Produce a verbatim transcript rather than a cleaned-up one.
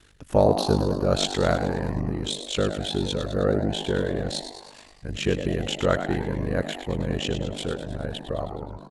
The faults in the dust strata in these surfaces are very mysterious and should be instructive in the explanation of certain ice problems.